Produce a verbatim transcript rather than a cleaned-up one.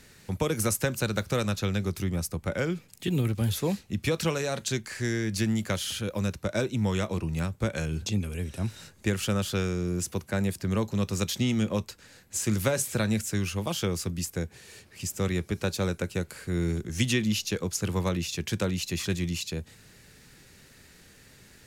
Porek, zastępca redaktora naczelnego Trójmiasto kropka pe el. Dzień dobry Państwu. I Piotr Olejarczyk, dziennikarz onet kropka pe el i moja orunia kropka pe el. Dzień dobry, witam. Pierwsze nasze spotkanie w tym roku, no to zacznijmy od Sylwestra. Nie chcę już o wasze osobiste historie pytać, ale tak jak y, widzieliście, obserwowaliście, czytaliście, śledziliście